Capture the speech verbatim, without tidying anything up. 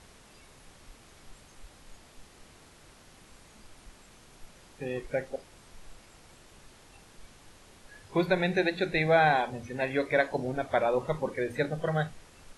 Exacto. Justamente, de hecho, te iba a mencionar yo que era como una paradoja, porque de cierta forma